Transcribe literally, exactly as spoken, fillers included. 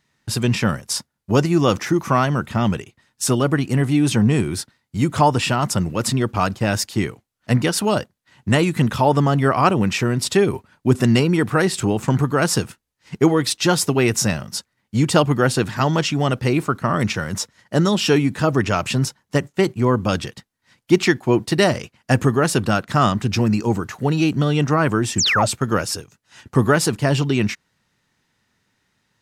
of insurance. Whether you love true crime or comedy, celebrity interviews or news, you call the shots on what's in your podcast queue. And guess what? Now you can call them on your auto insurance too with the Name Your Price tool from Progressive. It works just the way it sounds. You tell Progressive how much you want to pay for car insurance, and they'll show you coverage options that fit your budget. Get your quote today at Progressive dot com to join the over twenty-eight million drivers who trust Progressive. Progressive Casualty Insurance.